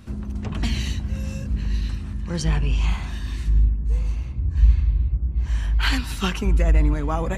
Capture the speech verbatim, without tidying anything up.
Where's Abby? I'm fucking dead anyway. Why would I